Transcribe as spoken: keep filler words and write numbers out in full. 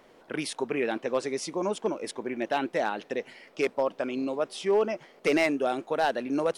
riscoprire tante cose che si conoscono e scoprirne tante altre che portano innovazione, tenendo ancorata l'innovazione